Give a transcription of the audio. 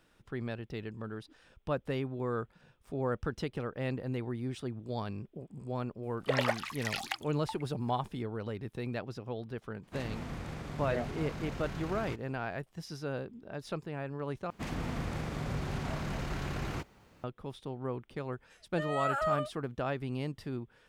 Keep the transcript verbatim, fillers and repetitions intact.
premeditated murders, but they were for a particular end, and they were usually one, one or, and, you know, unless it was a mafia-related thing, that was a whole different thing. But yeah. it, it, but you're right, and I, this is a, a something I hadn't really thought. A Coastal Road Killer spends a lot of time sort of diving into